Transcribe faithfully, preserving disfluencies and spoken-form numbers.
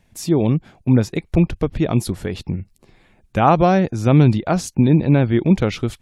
um das Eckpunktepapier anzufechten. Dabei sammeln die Asten in N R W Unterschriften